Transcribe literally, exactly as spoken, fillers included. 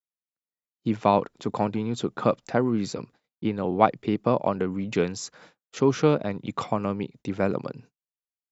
He vowed to continue to curb terrorism in a white paper on the region's social and economic development.